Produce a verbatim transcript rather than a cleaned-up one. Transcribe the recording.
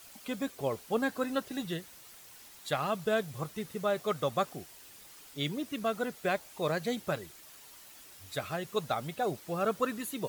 କେବେ କଳ୍ପନା କରି ନଥିଲି ଯେ ଚା ବ୍ୟାଗ ଭର୍ତ୍ତି ଥିବା ଏକ ଡବାକୁ ଏମିତି ବାଗରେ ପ୍ୟାକ୍ କରାଯାଇପାରେ, ଯାହା ଏକ ଦାମିକା ଉପହାର ପରି ଦିଶିବ।